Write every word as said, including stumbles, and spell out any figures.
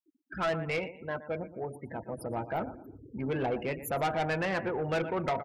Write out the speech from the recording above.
खान ने, मैं आपको पोस्ट दिखाता हूँ सबा का, यू विल लाइक इट। सबा खान ने यहाँ पे उमर को डॉक्टर